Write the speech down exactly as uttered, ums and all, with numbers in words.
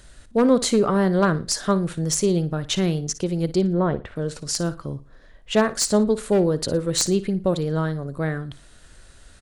One or two iron lamps hung from the ceiling by chains, giving a dim light for a little circle. Jacques stumbled forwards over a sleeping body lying on the ground.